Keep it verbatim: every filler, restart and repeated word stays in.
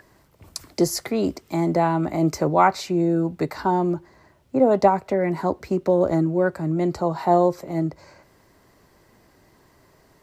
discreet and um, and to watch you become, you know, a doctor and help people and work on mental health and